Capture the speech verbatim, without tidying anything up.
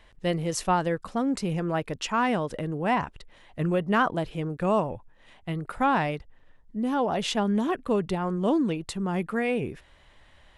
Then his father clung to him like a child and wept, and would not let him go, and cried, "Now I shall not go down lonely to my grave."